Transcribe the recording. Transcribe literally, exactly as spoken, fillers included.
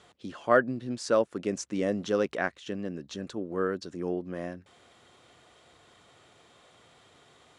He hardened himself against the angelic action and the gentle words of the old man.